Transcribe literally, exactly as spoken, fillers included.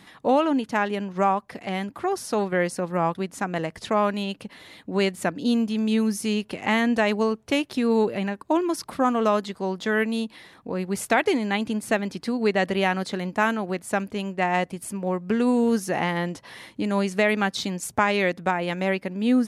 all on Italian rock and crossovers of rock with some electronic, with some indie music. And I will take you in an almost chronological journey. We, we started in nineteen seventy-two with Adriano Celentano with something that it's more blues and, you know, is very much inspired by American music.